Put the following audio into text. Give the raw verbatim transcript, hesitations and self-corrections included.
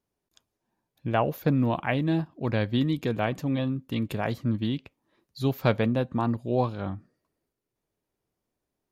Laufen nur eine oder wenige Leitungen den gleichen Weg, so verwendet man Rohre.